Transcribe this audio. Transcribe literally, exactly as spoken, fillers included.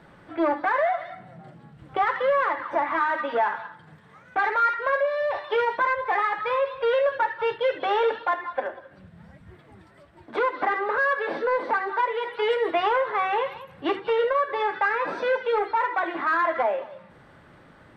के ऊपर क्या किया? चढ़ा दिया। परमात्मा ने के ऊपर हम चढ़ाते हैं तीन पत्ती की बेल पत्र। जो ब्रह्मा विष्णु शंकर ये तीन देव हैं, ये तीनों देवताएं शिव के ऊपर बलिहार गए।